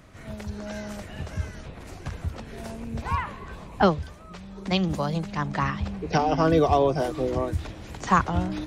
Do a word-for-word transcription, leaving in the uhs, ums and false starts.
哦，你唔過添，尷尬。睇下翻呢個歐，睇下佢可能拆啦。